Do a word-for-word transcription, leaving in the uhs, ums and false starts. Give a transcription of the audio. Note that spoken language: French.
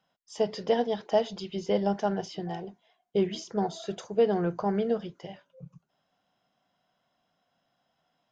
Cette dernière tâche divisait l'Internationale, et Huysmans se trouvait dans le camp minoritaire.